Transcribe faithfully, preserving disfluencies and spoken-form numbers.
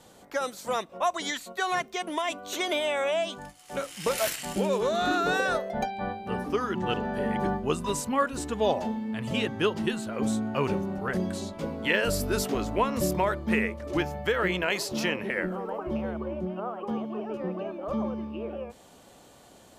comes from? Oh, but you're still not getting my chin hair, eh? Uh, but I... Whoa, whoa, whoa! The third little pig was the smartest of all, and he had built his house out of bricks. Yes, this was one smart pig with very nice chin hair.